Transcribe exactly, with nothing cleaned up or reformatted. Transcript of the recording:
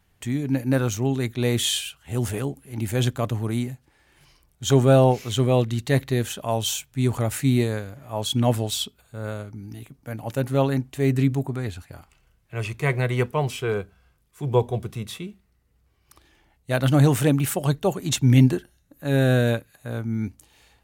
Net als Roel, ik lees heel veel in diverse categorieën. Zowel, zowel detectives als biografieën, als novels. Uh, ik ben altijd wel in twee, drie boeken bezig, ja. En als je kijkt naar de Japanse voetbalcompetitie? Ja, dat is nou heel vreemd. Die volg ik toch iets minder. Uh, um,